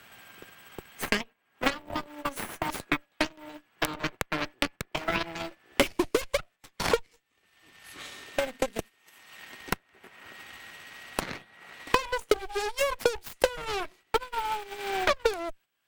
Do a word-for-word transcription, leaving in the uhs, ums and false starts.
YouTube star.